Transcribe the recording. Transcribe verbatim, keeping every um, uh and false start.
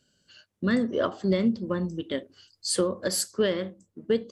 of length one meter. So a square with